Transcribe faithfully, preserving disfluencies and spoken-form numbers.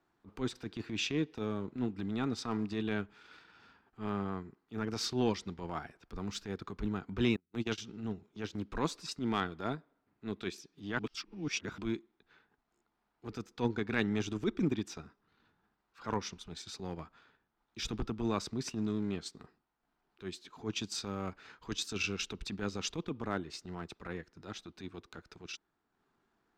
Поиск таких вещей, это, ну, для меня на самом деле э, иногда сложно бывает, потому что я такой понимаю, блин, ну я же, ну, я же не просто снимаю, да? Ну, то есть я бы, бы вот эта тонкая грань между выпендриться, в хорошем смысле слова, и чтобы это было осмысленно и уместно. То есть хочется, хочется же, чтобы тебя за что-то брали снимать проекты, да, что ты вот как-то вот